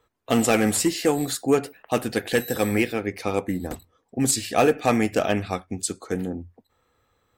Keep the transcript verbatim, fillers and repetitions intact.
An seinem Sicherungsgurt hatte der Kletterer mehrere Karabiner, um sich alle paar Meter einhaken zu können.